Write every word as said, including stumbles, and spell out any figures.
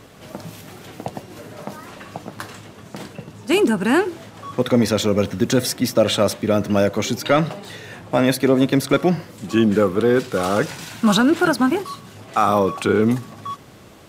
Dzień dobry. Podkomisarz Robert Dyczewski, starsza aspirant Maja Koszycka. Pan jest kierownikiem sklepu? Dzień dobry, tak. Możemy porozmawiać? A o czym?